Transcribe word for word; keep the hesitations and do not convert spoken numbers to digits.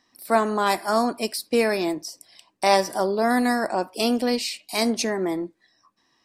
from my own experience as a learner of English and German,